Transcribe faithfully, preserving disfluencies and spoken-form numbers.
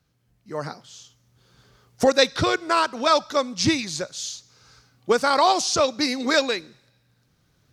your house. For they could not welcome Jesus without also being willing